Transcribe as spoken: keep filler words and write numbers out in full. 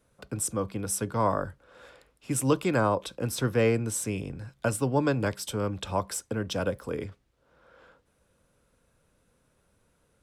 and smoking a cigar. He's looking out and surveying the scene as the woman next to him talks energetically.